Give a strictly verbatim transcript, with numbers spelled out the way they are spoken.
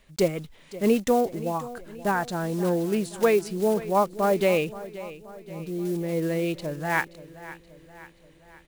dead, and he don't walk, that I know, leastways he won't walk by day, and you may lay to that.